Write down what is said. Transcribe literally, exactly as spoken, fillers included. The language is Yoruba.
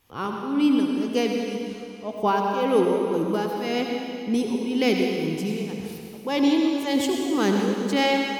àmúrìnà gẹ́gẹ́ bí ọkọ̀ akérò ọkọ̀ ìgbafẹ́ ní orílẹ̀-èdè Nàìjíríà. Ọ̀gbẹ́ni Innocent Chukwuma ni ó jẹ́